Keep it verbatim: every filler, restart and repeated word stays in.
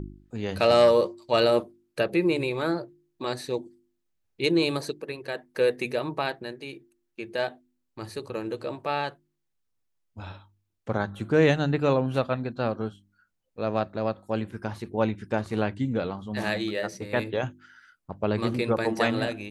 Oh, iya. Kalau walau tapi minimal masuk ini masuk peringkat ke tiga empat, nanti kita masuk ronde keempat. Wah, berat juga ya nanti kalau misalkan kita harus lewat-lewat kualifikasi-kualifikasi lagi, nggak langsung nah, iya tiket ya. Apalagi makin juga pemainnya lagi.